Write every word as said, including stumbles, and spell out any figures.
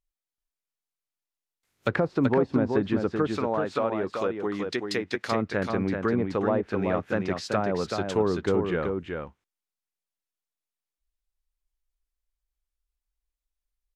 A custom, a voice, custom message, voice message is a personalized, is a personalized audio clip where you dictate, dictate the content, the content and we bring and it to life, to in, the life in the authentic style of Satoru Gojo. Gojo.